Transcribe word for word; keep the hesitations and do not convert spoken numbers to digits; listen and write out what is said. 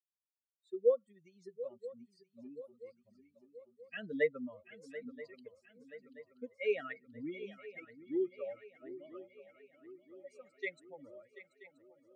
So what do these advantages mean for the economy and the labour market? Could A I really take your job? Let's ask James Pomeroy.